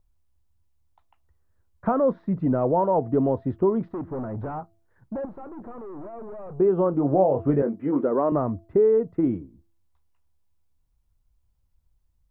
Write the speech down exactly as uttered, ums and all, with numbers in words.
Kano City na one of the most historic states for Nigeria. Dem sabi Kano well well based on the walls wey dem build around am tey tey.